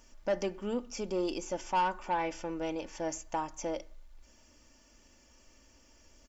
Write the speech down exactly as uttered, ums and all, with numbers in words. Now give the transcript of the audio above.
but the group today is a far cry from when it first started.